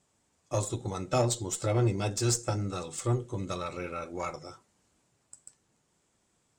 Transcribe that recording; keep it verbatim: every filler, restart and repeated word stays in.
Els documentals mostraven imatges tant del front com de la rereguarda.